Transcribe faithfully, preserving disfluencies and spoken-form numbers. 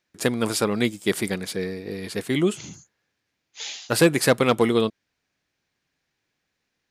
Έμειναν Θεσσαλονίκη και φύγανε σε, σε φίλους. Σας έδειξε από ένα από λίγο τον